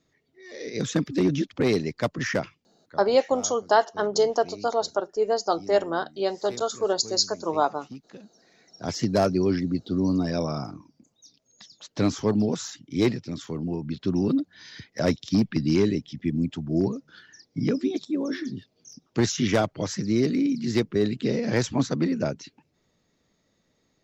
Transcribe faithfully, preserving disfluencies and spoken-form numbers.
eu sempre tenho dito para ele, caprichar. Havia consultat amb gent de totes les partides del terme i amb tots els forasters que trobava. A cidade hoje de Bituruna, ela transformou-se, ele transformou Bituruna, a equipe dele, a equipe muito boa, e eu vim aqui hoje prestigiar a posse dele e dizer para ele que é a responsabilidade.